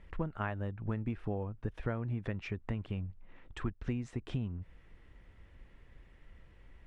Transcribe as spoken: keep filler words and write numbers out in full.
one eyelid when before the throne he ventured thinking 'twould please the king.